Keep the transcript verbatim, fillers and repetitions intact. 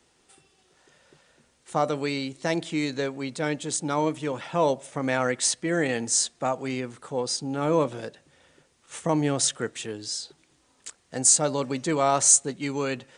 Father, we thank you that we don't just know of your help from our experience, but we, of course, know of it from your scriptures. And so, Lord, we do ask that you would